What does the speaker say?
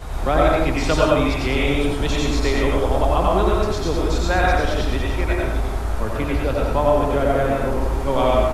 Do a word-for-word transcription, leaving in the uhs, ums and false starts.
Right, in some of these games, Michigan State, Oklahoma, I'm willing to still listen to that, especially if Michigan or teams doesn't follow the drive, go out.